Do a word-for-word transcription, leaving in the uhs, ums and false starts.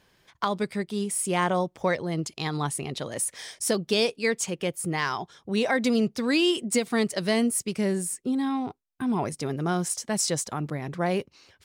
Albuquerque, Seattle, Portland, and Los Angeles. So get your tickets now. We are doing three different events because, you know, I'm always doing the most. That's just on brand, right?